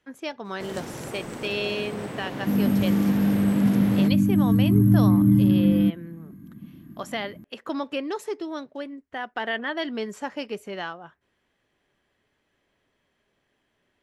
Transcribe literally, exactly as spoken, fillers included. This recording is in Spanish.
Hacía como en los setenta, casi ochenta. En ese momento, em, o sea, es como que no se tuvo en cuenta para nada el mensaje que se daba.